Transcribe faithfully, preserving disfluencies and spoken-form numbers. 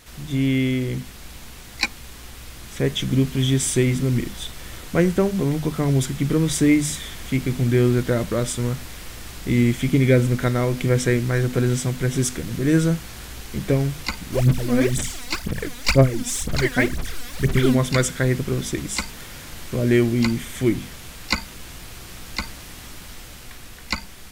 de sete grupos de seis lambidos. Mas então, eu vou colocar uma música aqui pra vocês. Fiquem com Deus, até a próxima. E fiquem ligados no canal que vai sair mais atualização pra essa scan, beleza? Então, nós, nós, a carreta. Depois eu mostro mais a carreta pra vocês. Valeu e fui.